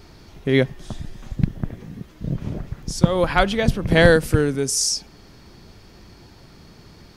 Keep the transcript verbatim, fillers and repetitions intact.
Here you go. So how'd you guys prepare for this